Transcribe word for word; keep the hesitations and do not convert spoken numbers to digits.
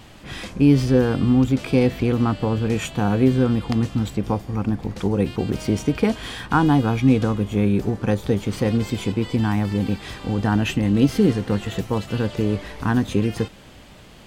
Iz muzike, filma, pozorišta, vizualnih umetnosti, popularne kulture i publicistike, a najvažniji događaji u predstojećoj sedmici će biti najavljeni u današnjoj emisiji. Za to će se postarati Ana Ćirica.